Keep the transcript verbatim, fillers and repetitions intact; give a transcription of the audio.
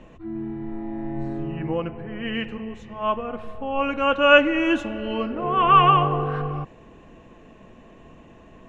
Simon Petrus aber folgerte Jesu nach.